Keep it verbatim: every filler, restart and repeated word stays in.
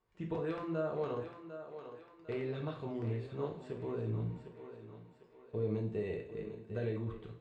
Tipos de onda, bueno, eh, las más comunes, ¿no? Se pueden, obviamente, eh, dar el gusto.